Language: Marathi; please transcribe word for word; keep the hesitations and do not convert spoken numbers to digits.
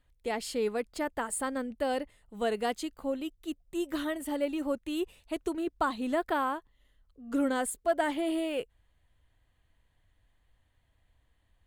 त्या शेवटच्या तासानंतर वर्गाची खोली किती घाण झालेली होती हे तुम्ही पाहिलं का? घृणास्पद आहे हे.